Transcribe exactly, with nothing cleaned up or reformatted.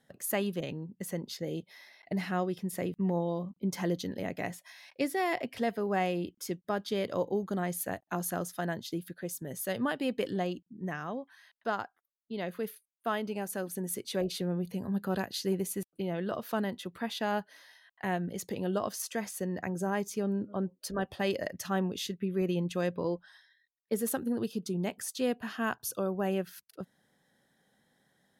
like saving essentially, and how we can save more intelligently, I guess. Is there a clever way to budget or organise ourselves financially for Christmas? So it might be a bit late now, but, you know, if we're finding ourselves in a situation where we think, oh my God, actually, this is, you know, a lot of financial pressure, um, it's putting a lot of stress and anxiety on onto my plate at a time which should be really enjoyable. Is there something that we could do next year, perhaps, or a way of, of